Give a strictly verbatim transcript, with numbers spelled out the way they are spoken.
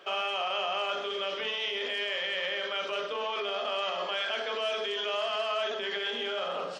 तू नबी है मैं बतौला मैं अकबर दी लाज ते गई